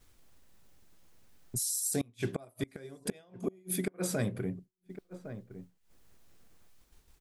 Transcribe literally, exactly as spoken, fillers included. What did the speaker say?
Sim, tipo, ah, fica aí um tempo e fica pra sempre. Fica pra sempre.